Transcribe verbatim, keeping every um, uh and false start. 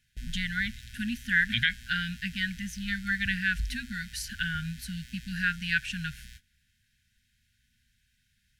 January twenty-third. Okay. Um, again, this year we're going to have two groups, um, so people have the option of